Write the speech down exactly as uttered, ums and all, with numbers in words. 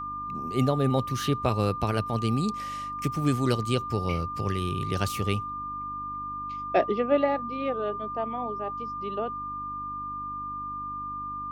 énormément touchés par, par la pandémie. Que pouvez-vous leur dire pour, pour les, les rassurer? euh, Je veux leur dire, notamment aux artistes d'Ilot,